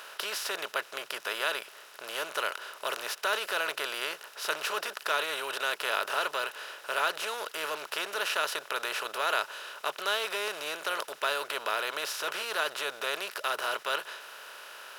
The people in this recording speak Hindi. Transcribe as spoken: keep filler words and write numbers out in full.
कि इससे निपटने की तैयारी, नियंत्रण और निस्तारीकरण के लिए संशोधित कार्य योजना के आधार पर राज्यों एवं केंद्र शासित प्रदेशों द्वारा अपनाए गए नियंत्रण उपायों के बारे में सभी राज्य दैनिक आधार पर